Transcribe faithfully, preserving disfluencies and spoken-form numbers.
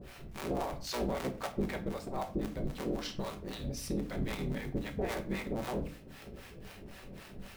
Na, szóval mit kapunk ebből az update-ben gyorsan, szépen végig, meg ugye még, hogy